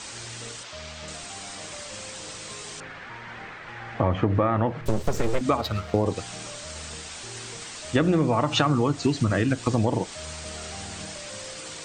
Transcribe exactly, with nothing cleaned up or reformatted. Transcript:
اه شوف بقى، انا كنت متصل بيك بقى عشان الحوار ده يا ابني. ما بعرفش اعمل وايت صوص، ما انا قايل لك كذا مره.